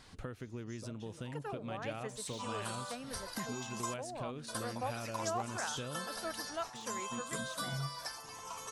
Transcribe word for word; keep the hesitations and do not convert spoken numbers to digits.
Perfectly reasonable thing. Quit my job, sold my house, moved to the West Coast, learned how to run a still. A sort of luxury for rich men.